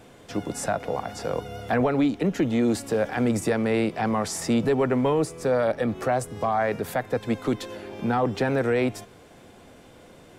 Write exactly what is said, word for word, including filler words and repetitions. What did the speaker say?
throughput satellite. So, and when we introduced uh, M X D M A M R C, they were the most uh, impressed by the fact that we could now generate